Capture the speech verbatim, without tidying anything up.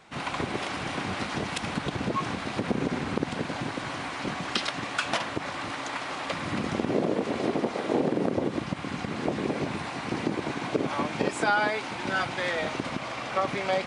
On this side you have the coffee maker.